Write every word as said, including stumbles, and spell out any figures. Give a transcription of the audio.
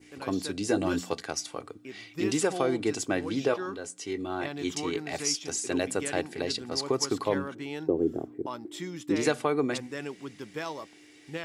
Willkommen zu dieser neuen Podcast-Folge. In dieser Folge geht es mal wieder um das Thema E T Fs. Das ist in letzter Zeit vielleicht etwas kurz gekommen. Sorry dafür. In dieser Folge möchte